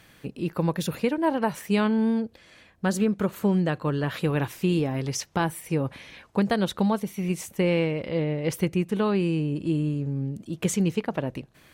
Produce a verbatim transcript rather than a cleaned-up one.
Y como que sugiere una relación más bien profunda con la geografía, el espacio. Cuéntanos cómo decidiste eh, este título y, y, y qué significa para ti.